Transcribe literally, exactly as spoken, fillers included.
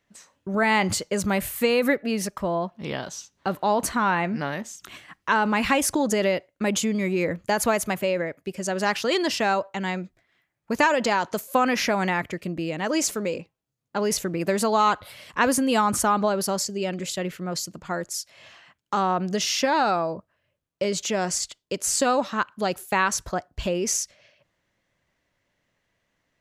Rent is my favorite musical. Yes. Of all time. Nice. Uh, my high school did it my junior year. That's why it's my favorite, because I was actually in the show, and I'm, without a doubt, the funnest show an actor can be in, at least for me. At least for me. There's a lot. I was in the ensemble. I was also the understudy for most of the parts. Um, the show is just, it's so hot, like fast pl- pace.